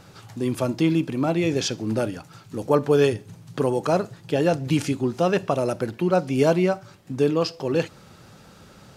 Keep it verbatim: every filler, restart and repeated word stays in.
de infantil y primaria y de secundaria, lo cual puede provocar que haya dificultades para la apertura diaria de los colegios.